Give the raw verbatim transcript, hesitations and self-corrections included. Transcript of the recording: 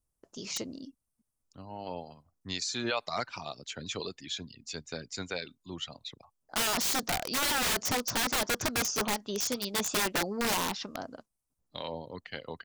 迪士尼。哦，你是要打卡全球的迪士尼，现在正在路上是吧？啊，是的，因为我从从小就特别喜欢迪士尼那些人物啊什么的。哦，OK OK，